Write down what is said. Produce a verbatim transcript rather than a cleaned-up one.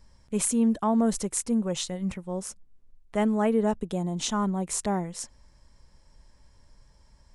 They seemed almost extinguished at intervals, then lighted up again and shone like stars.